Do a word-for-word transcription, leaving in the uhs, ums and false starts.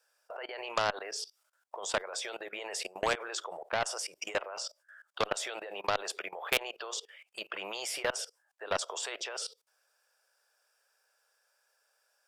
de animales, consagración de bienes inmuebles como casas y tierras, donación de animales primogénitos y primicias de las cosechas,